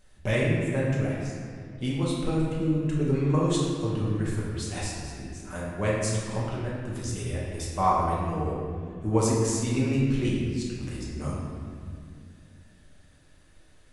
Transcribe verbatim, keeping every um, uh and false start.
Bathed and dressed, he was perfumed with the most odoriferous essences, and went to compliment the vizier, his father-in-law, who was exceedingly pleased with his nose.